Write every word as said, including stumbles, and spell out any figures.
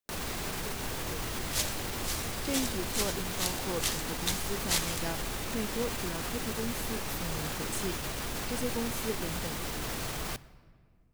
这一举措令包括苹果公司在内的美国主要科技公司松了一口气，这些公司原本